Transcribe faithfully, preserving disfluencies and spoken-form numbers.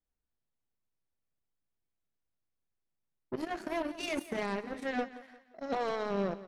我觉得很有意思呀，就是，呃，